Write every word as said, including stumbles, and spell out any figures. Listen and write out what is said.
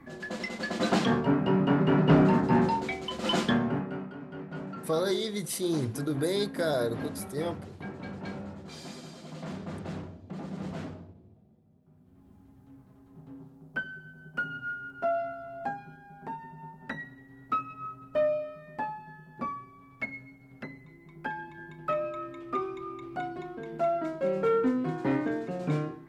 Fala aí, Vitinho, tudo bem, cara? Quanto tempo?